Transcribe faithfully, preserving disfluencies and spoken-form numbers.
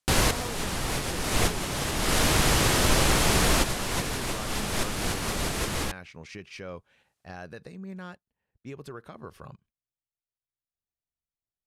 National shit show uh, that they may not be able to recover from.